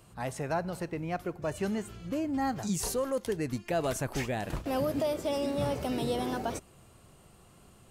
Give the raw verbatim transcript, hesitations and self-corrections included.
A esa edad no se tenía preocupaciones de nada y solo te dedicabas a jugar. Me gusta ese niño que me lleven a pasear.